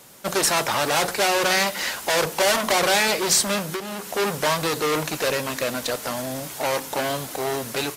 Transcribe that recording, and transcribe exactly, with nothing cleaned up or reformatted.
के साथ हालात क्या हो रहे हैं और कौम कर रहा है, इसमें बिल्कुल बांगे दोल की तरह मैं कहना चाहता हूं, और कौम को बिल्कुल